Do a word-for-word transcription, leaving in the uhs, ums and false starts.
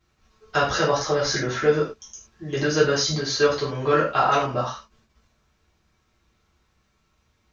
Après avoir traversé le fleuve, les deux abbassides se heurtent aux Mongols à Al-Anbar.